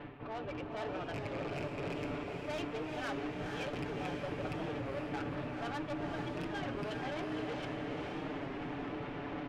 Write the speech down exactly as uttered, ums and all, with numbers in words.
cose che servono da sei pensato di riesci con la tua povertà davanti a questo sistema il governo invece